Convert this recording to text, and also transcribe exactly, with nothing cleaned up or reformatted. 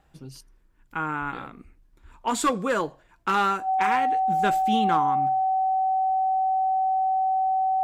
Um, yeah. Also, Will, uh, add the Phenom